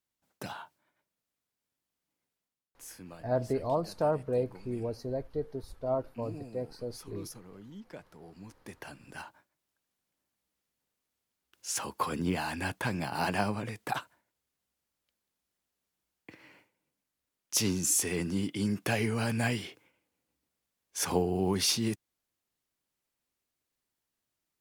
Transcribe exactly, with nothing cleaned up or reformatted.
At the All-Star break, he was selected to start for the Texas League. そこにあなたが現れた。人生に引退はない。そう教え